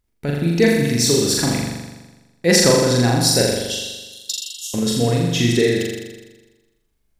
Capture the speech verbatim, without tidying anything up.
But we definitely saw this coming. Eskom has announced that on this morning, Tuesday,